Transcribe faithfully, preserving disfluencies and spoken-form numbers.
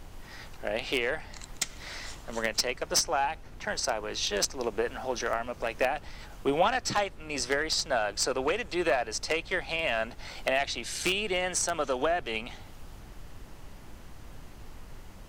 right here. And we're going to take up the slack, turn sideways just a little bit and hold your arm up like that. We want to tighten these very snug. So the way to do that is take your hand and actually feed in some of the webbing